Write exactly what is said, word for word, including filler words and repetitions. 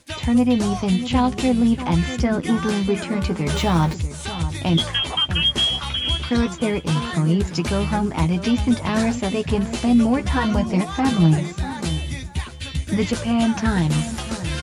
maternity leave and childcare leave and still easily return to their jobs. And encourage their employees to go home at a decent hour so they can spend more time with their families. The Japan Times.